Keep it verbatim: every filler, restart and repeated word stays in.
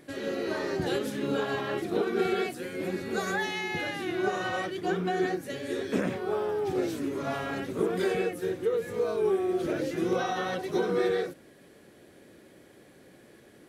Joshua, Joshua,